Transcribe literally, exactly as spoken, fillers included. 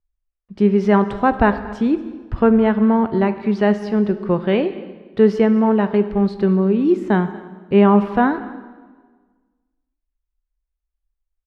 divisé en trois parties. Premièrement, l'accusation de Corée. Deuxièmement, la réponse de Moïse. Et enfin,